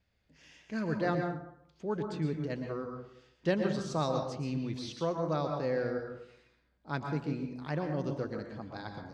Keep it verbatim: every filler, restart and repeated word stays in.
God, we're down four to two at Denver. Denver's a solid team. We've struggled out there. I'm thinking, I don't know that they're going to come back on the